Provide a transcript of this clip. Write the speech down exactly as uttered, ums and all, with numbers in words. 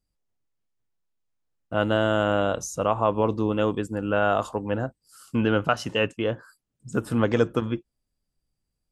انا الصراحه برضو ناوي باذن الله اخرج منها. اللي ما ينفعش يتقعد فيها، بالذات في المجال الطبي.